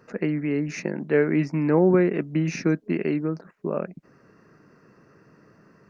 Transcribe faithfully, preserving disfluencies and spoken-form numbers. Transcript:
aviation, there is no way a bee should be able to fly.